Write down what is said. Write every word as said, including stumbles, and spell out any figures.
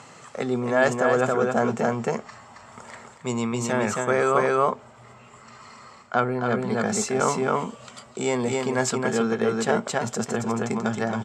eliminar, eliminar esta bola, esta bola flotante, flotante, minimizar, minimizar el juego, juego abrir la aplicación, la aplicación y en la, y esquina, en la esquina superior derecha, derecha estos tres puntitos le dan